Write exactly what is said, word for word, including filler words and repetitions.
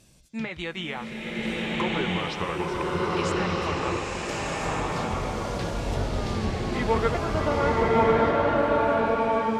Mediodía. Come más, Zaragoza. Está informado. ¿Y por qué?